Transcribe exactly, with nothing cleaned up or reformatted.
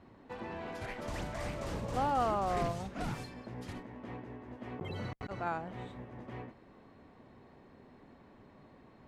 Whoa. Oh gosh.